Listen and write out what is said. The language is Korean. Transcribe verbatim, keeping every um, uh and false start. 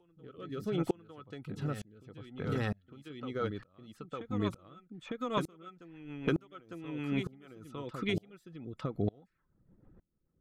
여성 인권 운동할 때는 괜찮았습니다. 제가 봤을 때 네. 존재 의미가 있었다고 봅니다. 최근 와서는 젠더 갈등 국면에서 크게 힘을 쓰지 못하고